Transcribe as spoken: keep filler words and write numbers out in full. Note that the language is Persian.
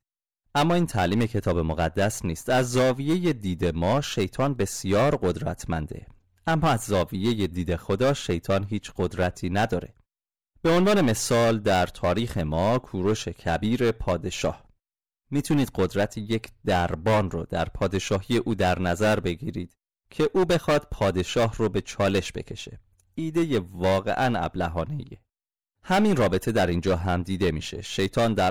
اما این تعلیم کتاب مقدس نیست. از زاویه دید ما شیطان بسیار قدرتمنده، اما از زاویه دید خدا شیطان هیچ قدرتی نداره. به عنوان مثال در تاریخ ما کوروش کبیر پادشاه، میتونید قدرت یک دربان رو در پادشاهی او در نظر بگیرید که او بخواد پادشاه رو به چالش بکشه. ایده واقعاً ابلهانه‌ایه. همین رابطه در اینجا هم دیده میشه. شیطان در